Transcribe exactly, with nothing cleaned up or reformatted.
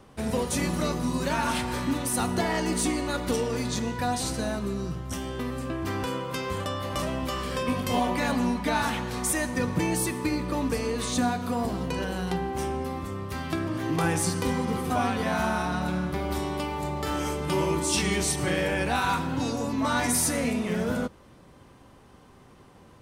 Vou te procurar num satélite, na torre de um castelo. Em qualquer lugar, ser teu príncipe com beijo de acorda. Mas se tudo falhar, vou te esperar por mais cem anos.